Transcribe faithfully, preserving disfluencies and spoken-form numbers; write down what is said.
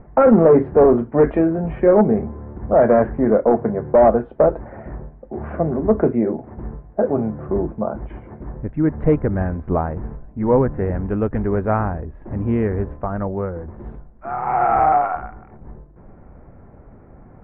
Unlace those breeches and show me. I'd ask you to open your bodice, but from the look of you, that wouldn't prove much. If you would take a man's life, you owe it to him to look into his eyes and hear his final words. Ah!